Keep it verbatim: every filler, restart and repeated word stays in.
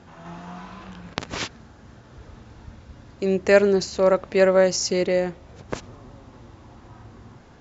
интерны сорок первая серия